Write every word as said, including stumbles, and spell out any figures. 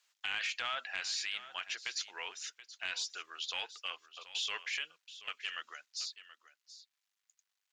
Ashdod has seen much of its growth as the result of absorption of immigrants.